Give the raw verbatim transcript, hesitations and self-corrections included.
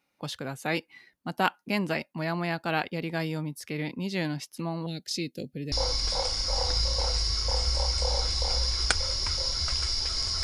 お越しください。また、現在、もやもやからやりがいを見つけるにじゅうの質問ワークシートをプレゼント。